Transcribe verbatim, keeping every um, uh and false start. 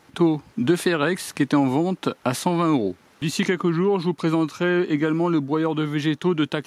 de Ferrex qui était en vente à cent vingt euros. D'ici quelques jours, je vous présenterai également le broyeur de végétaux de Tac